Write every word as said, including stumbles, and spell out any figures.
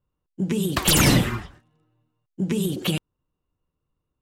Beacon. Beacon.